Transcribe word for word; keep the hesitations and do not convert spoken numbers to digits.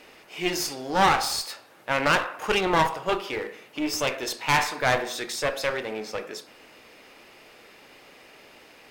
his lust, and I'm not putting him off the hook here. He's like this passive guy that just accepts everything. He's like this